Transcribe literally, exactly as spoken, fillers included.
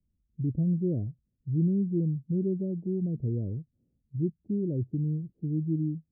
बिथांजोआ जिनै जुन नैरोजा गु मायथाइयाव जित्सु लाइसिनि सुजुगिरि